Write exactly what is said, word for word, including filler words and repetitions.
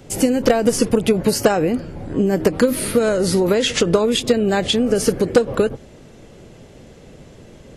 Истина трябва да се противопостави на такъв зловещ, чудовищен начин да се потъпкат